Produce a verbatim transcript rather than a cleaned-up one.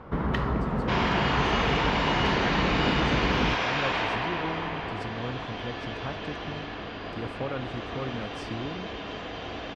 Standardisierung, diese neuen komplexen Taktiken, die erforderliche Koordination